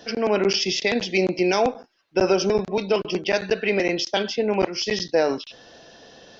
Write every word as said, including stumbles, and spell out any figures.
número sis-cents vint-i-nou de dos mil vuit del Jutjat de Primera Instància número sis d'Elx.